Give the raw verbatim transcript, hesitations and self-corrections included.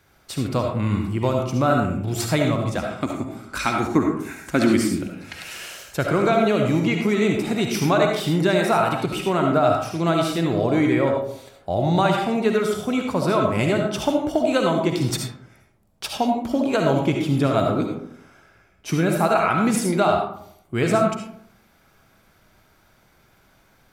아침부터 음, 이번 주만 무사히 넘기자 하고 각오를 다지고 있습니다. 자, 그런가 하면요, 육이구일 님, 테디 주말에 김장해서 아직도 피곤합니다. 출근하기 싫은 월요일에요. 엄마 형제들 손이 커서요 매년 천 포기가 넘게 김장 천 포기가 넘게 김장을 한다고요? 주변에서 다들 안 믿습니다. 외삼